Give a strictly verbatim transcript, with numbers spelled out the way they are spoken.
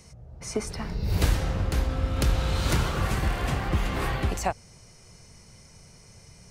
Sister. It's her.